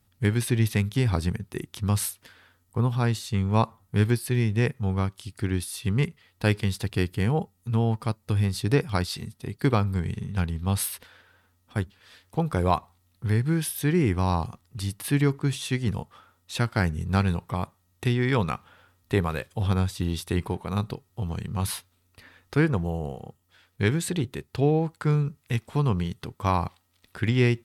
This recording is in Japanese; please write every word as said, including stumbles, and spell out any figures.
ウェブスリー 戦記始めていきます。この配信は ウェブスリー でもがき苦しみ体験した経験をノーカット編集で配信していく番組になります。はい、今回は ウェブスリー は実力主義の社会になるのかっていうようなテーマでお話ししていこうかなと思います。というのも ウェブスリー ってトークンエコノミーとかクリエイ